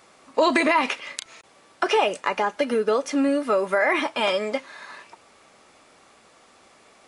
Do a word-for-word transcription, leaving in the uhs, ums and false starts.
We'll be back. Okay, I got the Google to move over, and